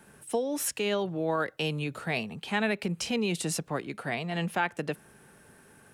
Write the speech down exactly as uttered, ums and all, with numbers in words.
full-scale war in Ukraine. And Canada continues to support Ukraine. And in fact, the